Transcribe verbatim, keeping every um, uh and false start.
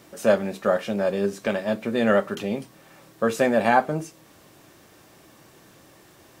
seven instruction that is going to enter the interrupt routine. First thing that happens,